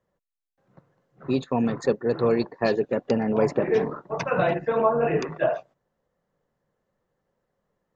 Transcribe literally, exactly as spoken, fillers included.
Each form except rhetoric has a captain and vice-captain.